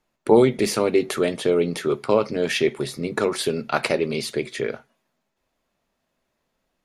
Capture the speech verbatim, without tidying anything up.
Boyd decided to enter into a partnership with Nicholson Academies Pictures.